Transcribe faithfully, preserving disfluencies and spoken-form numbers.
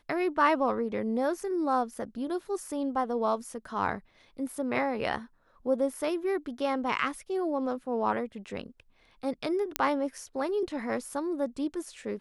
Every Bible reader knows and loves that beautiful scene by the well of Sychar in Samaria, where the Savior began by asking a woman for water to drink, and ended by explaining to her some of the deepest truths